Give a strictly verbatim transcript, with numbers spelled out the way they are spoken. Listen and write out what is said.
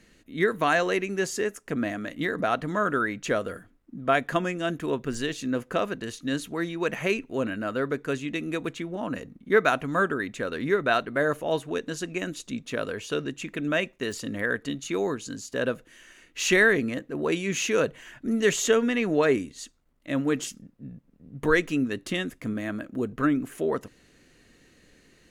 You're violating the sixth commandment. You're about to murder each other by coming unto a position of covetousness where you would hate one another because you didn't get what you wanted. You're about to murder each other. You're about to bear false witness against each other so that you can make this inheritance yours instead of sharing it the way you should. I mean, there's so many ways in which breaking the tenth commandment would bring forth